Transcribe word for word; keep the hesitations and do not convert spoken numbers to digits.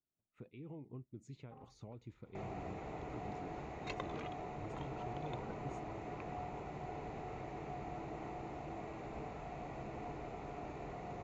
Verehrung und mit Sicherheit auch salty Verehrung für diesen was der Kleine ist.